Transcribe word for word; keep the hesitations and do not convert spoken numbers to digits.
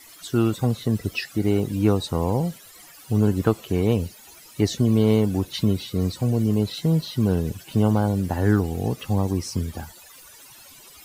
수 성신 대축일에 이어서 오늘 이렇게 예수님의 모친이신 성모님의 신심을 기념하는 날로 정하고 있습니다.